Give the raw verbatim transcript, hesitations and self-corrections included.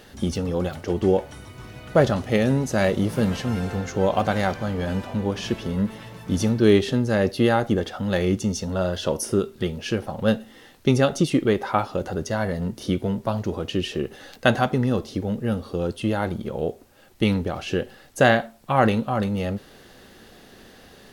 已经有两周多。外长佩恩在一份声明中说，澳大利亚官员通过视频已经对身在拘押地的程雷进行了首次领事访问，并将继续为他和他的家人提供帮助和支持，但他并没有提供任何拘押理由，并表示在二零二零年